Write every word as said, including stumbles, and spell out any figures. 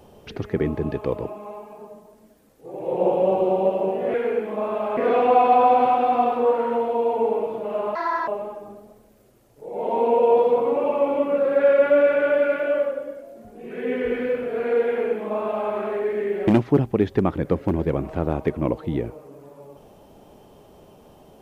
Estos que venden de todo. Si no fuera por este magnetófono de avanzada tecnología,